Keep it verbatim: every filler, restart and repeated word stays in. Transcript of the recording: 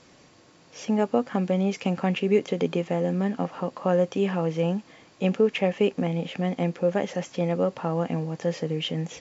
Singapore companies can contribute to the development of quality housing improve traffic management and provide sustainable power and water solutions